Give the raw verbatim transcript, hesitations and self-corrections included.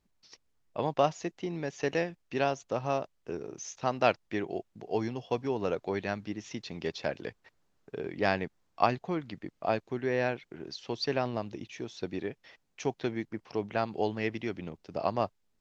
Ama bahsettiğin mesele biraz daha e, standart bir o- oyunu hobi olarak oynayan birisi için geçerli. E, yani alkol gibi. Alkolü eğer e, sosyal anlamda içiyorsa biri çok da büyük bir problem olmayabiliyor bir noktada. Ama